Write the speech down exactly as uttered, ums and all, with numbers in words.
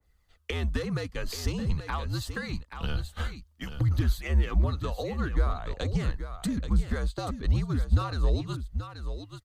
And they make a scene out in the street. Out in the street. We just and one of the older guy again, dude was dressed up, and he was not as old as not as old as